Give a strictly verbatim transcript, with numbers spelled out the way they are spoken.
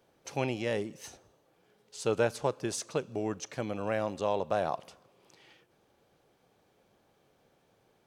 twenty-eighth. So that's what this clipboard's coming around is all about.